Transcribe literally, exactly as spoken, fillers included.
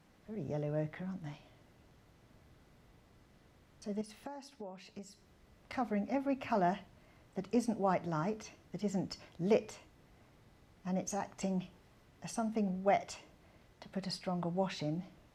Very yellow ochre, aren't they? So this first wash is covering every colour that isn't white light, that isn't lit, and it's acting as something wet to put a stronger wash in.